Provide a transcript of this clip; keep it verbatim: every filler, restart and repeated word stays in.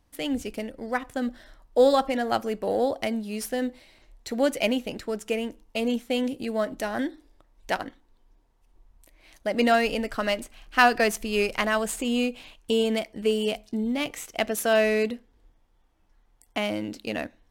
things. You can wrap them all up in a lovely ball and use them towards anything, towards getting anything you want done, done. Let me know in the comments how it goes for you, and I will see you in the next episode. And, you know,